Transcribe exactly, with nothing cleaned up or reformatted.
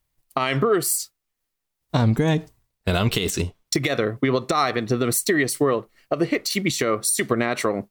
I'm Bruce. I'm Greg. And I'm Casey. Together, we will dive into the mysterious world of the hit T V show Supernatural.